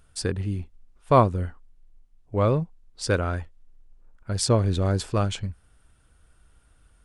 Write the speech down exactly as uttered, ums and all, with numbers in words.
said he. "Father." "Well?" said I. I saw his eyes flashing.